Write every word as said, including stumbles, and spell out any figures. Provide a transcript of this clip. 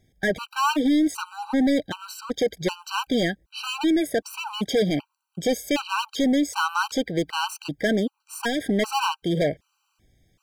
अधिकारहीन समूहों में अनुसूचित जनजातियां श्रेणी में सबसे नीचे हैं, जिससे राज्य में सामाजिक विकास की कमी साफ नजर आती है।